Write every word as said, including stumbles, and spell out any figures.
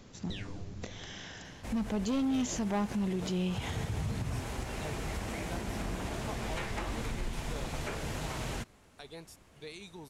Нападение собак на людей. Against the Eagles